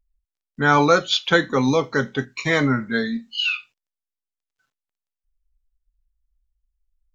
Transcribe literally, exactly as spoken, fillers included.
Now let's take a look at the candidates.